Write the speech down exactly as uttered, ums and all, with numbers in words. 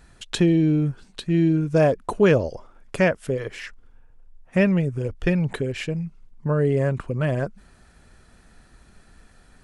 to, to that quill, catfish. Hand me the pincushion, Marie Antoinette.